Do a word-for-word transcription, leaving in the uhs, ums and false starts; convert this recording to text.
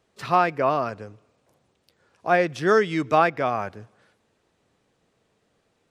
high God. I adjure you by God,